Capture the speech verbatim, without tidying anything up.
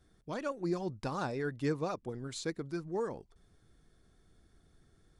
Why don't we all die or give up when we're sick of this world?